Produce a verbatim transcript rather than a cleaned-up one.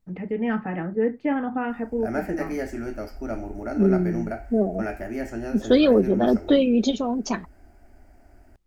他就那样发展，我觉得这样的话还不如。嗯，所以我觉得对于这种假